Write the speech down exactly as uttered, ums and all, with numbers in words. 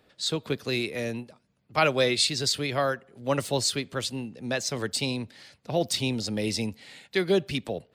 so quickly. And by the way, she's a sweetheart, wonderful, sweet person. Met some of her team. The whole team is amazing. They're good people.